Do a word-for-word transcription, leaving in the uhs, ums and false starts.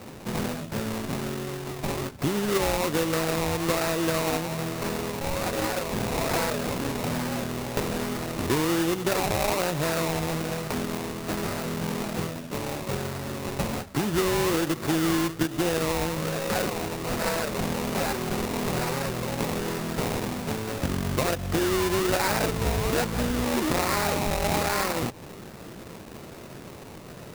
You walk alone alone, going down a hell. You go to keep it down. But to the life that you have.